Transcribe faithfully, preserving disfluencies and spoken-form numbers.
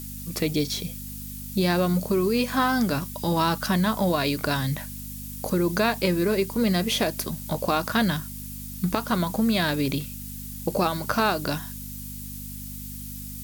Mutegyeki yaaba mukuru w'ihanga owa kana owa Uganda kuruga ebiro ikumi na bishatu okwa kana mpaka makumi abiri okwa mukaaga